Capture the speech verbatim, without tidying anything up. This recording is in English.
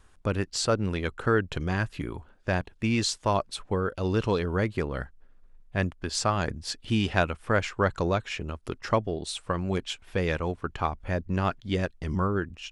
But it suddenly occurred to Matthew that these thoughts were a little irregular, and besides, he had a fresh recollection of the troubles from which Fayette Overtop had not yet emerged.